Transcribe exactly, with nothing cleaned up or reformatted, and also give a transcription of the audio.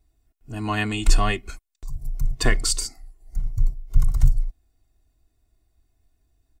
then my M E type text.